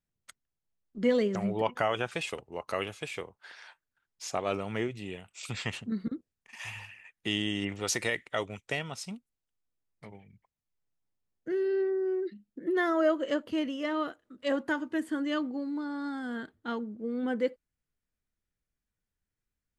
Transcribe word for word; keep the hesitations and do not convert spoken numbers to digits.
Beleza, Então o então. local já fechou. O local já fechou. Sabadão, meio-dia. Uhum. E você quer algum tema assim? Ou- Hum, não, eu, eu queria. Eu tava pensando em alguma, alguma